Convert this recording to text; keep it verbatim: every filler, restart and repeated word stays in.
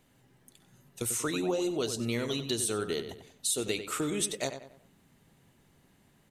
The freeway was nearly deserted, so they cruised ep-